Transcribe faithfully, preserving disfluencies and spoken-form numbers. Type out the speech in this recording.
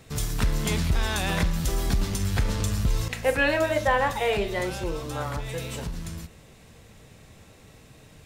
El problema de Tara es el dancing, ma, ciao ciao.